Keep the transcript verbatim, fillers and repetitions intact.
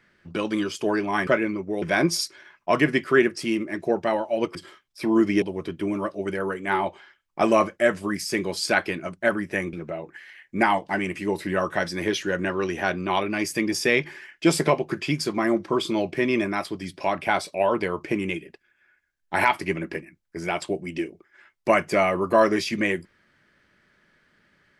building your storyline, credit in the world events. I'll give the creative team and Core Power all the through the what they're doing right over there right now. I love every single second of everything about. Now, I mean, if you go through the archives and the history, I've never really had not a nice thing to say. Just a couple critiques of my own personal opinion, and that's what these podcasts are. They're opinionated. I have to give an opinion because that's what we do. But uh, regardless, you may